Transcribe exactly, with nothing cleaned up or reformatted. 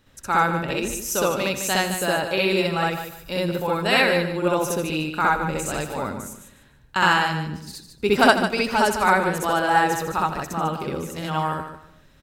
carbon-based, so it makes sense that alien life in the form they're in would also be carbon-based life forms. And because because carbon is what allows for complex molecules in our